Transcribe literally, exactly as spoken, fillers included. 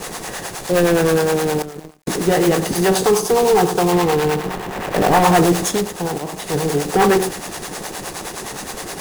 Euh, il y, y a plusieurs chansons, attends, euh, alors avec titre, alors, plein d'extraits.